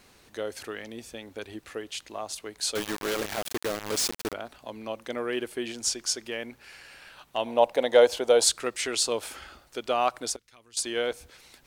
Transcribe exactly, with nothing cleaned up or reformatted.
go through anything that he preached last week, so you really have to go and listen to that. I'm not going to read Ephesians six again. I'm not going to go through those scriptures of the darkness that covers the earth.